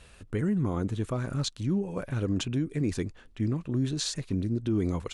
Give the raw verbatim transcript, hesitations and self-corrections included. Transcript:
Bear in mind that if I ask you or Adam to do anything, do not lose a second in the doing of it.